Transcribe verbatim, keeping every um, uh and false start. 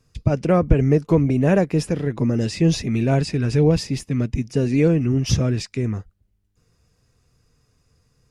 Spatrò permet combinar aquestes recomanacions similars i la seva sistematització en un sol esquema.